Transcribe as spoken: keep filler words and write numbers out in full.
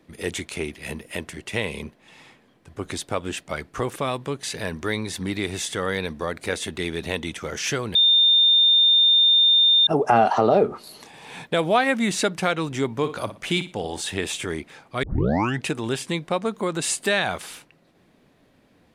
educate and entertain. The book is published by Profile Books and brings media historian and broadcaster David Hendy to our show now. Oh, uh, hello. Now, why have you subtitled your book A People's History? Are you referring to the listening public or the staff?